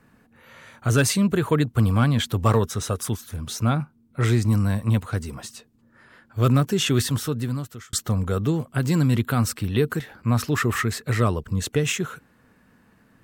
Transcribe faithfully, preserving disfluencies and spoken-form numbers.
А засим приходит понимание, что бороться с отсутствием сна — жизненная необходимость. В тысяча восемьсот девяносто шестом году один американский лекарь, наслушавшись жалоб неспящих,